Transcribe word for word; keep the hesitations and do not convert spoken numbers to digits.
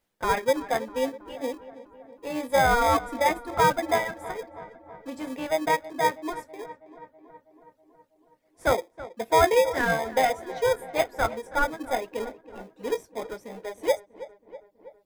carbon contained in it is uh, oxidized to carbon dioxide, which is given back to the atmosphere. So, the following uh, the essential steps of this carbon cycle includes photosynthesis,